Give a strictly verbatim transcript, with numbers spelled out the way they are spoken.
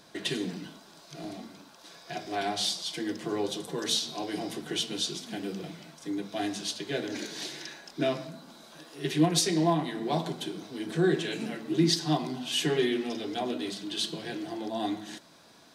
tune. Um, At Last, String of Pearls, of course, I'll Be Home for Christmas is kind of the thing that binds us together. Now, if you want to sing along, you're welcome to. We encourage it, or at least hum. Surely you know the melodies, and just go ahead and hum along.